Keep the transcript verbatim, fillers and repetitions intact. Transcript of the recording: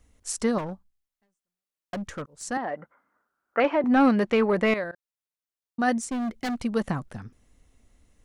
Still, as the mud turtle said, they had known that they were there. Mud seemed empty without them.